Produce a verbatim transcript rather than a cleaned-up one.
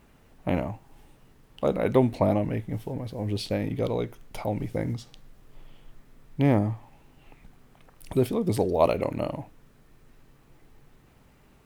I know. I, I don't plan on making a fool of myself. I'm just saying you gotta, like, tell me things. Yeah. I feel like there's a lot I don't know.